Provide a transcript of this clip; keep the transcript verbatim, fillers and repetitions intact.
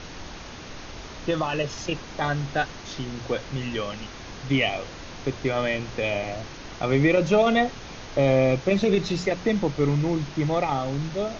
che vale settantacinque milioni di euro. Effettivamente avevi ragione. Eh, penso che ci sia tempo per un ultimo round.